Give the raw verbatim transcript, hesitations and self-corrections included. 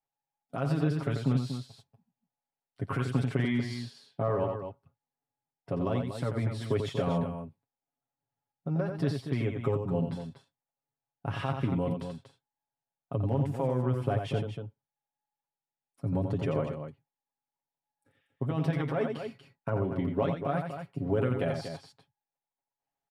As it is Christmas, the Christmas trees are up, the lights are being switched on, and let this be a good month, a happy month, a month for reflection, a month of joy. We're going to take a break, and we'll be right back with our guest.